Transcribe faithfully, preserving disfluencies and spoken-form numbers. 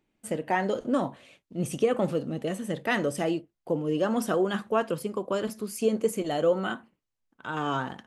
acercando, no, ni siquiera conforme te vas acercando, o sea, hay como digamos a unas cuatro o cinco cuadras tú sientes el aroma a,